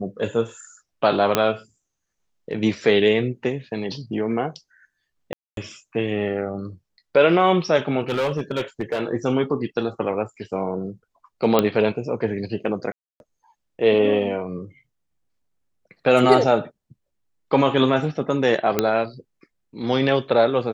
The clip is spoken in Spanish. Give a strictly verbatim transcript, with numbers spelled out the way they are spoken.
como esas palabras eh, diferentes en el idioma. Este, pero no, o sea, como que luego sí te lo explican y son muy poquitas las palabras que son como diferentes o que significan otra cosa. Eh, pero Sí, no, o sea, como que los maestros tratan de hablar muy neutral, o sea,